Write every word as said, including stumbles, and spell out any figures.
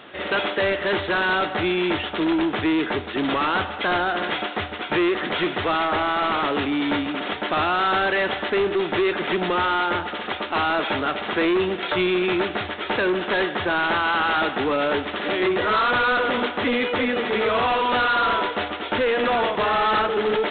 Da terra já visto verde mata, verde vale, parecendo verde mar, as nascentes, tantas águas, reinado que viola, renovado.